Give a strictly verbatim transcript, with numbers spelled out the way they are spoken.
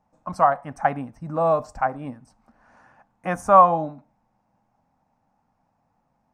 I'm sorry, and tight ends. He loves tight ends. And so